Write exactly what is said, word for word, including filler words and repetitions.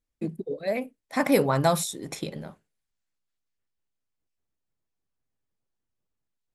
遇过，哎，它可以玩到十天呢。